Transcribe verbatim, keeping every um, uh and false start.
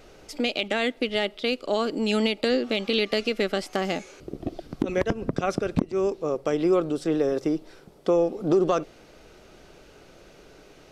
इसमें adult paediatric और neonatal ventilator की व्यवस्था है। मैडम, खास करके जो पहली और दूसरी लहर थी तो दुर्भाग्य